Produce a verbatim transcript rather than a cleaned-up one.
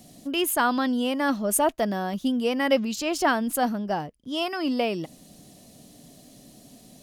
ಅಂಗ್ಡಿ ಸಾಮಾನ್ ಏನಾ ಹೊಸಾತನಾ ಹಿಂಗ್ ಏನರೆ ವಿಶೇಷ ಅನ್ಸಹಂಗ ಏನೂ ಇಲ್ಲೇಇಲ್ಲಾ.